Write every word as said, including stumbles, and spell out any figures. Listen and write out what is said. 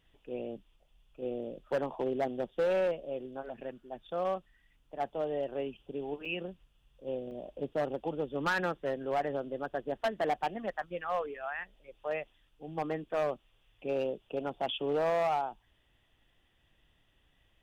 que, que fueron jubilándose, él no los reemplazó, trató de redistribuir eh, esos recursos humanos en lugares donde más hacía falta. La pandemia también, obvio, ¿eh? Fue un momento que, que nos ayudó a